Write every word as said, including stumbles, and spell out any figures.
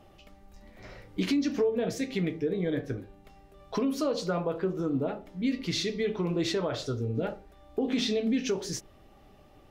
İkinci problem ise kimliklerin yönetimi. Kurumsal açıdan bakıldığında bir kişi bir kurumda işe başladığında o kişinin birçok sistem